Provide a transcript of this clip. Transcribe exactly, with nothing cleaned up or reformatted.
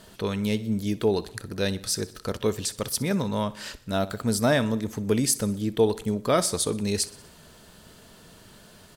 то ни один диетолог никогда не посоветует картофель спортсмену, но, как мы знаем, многим футболистам диетолог не указ, особенно если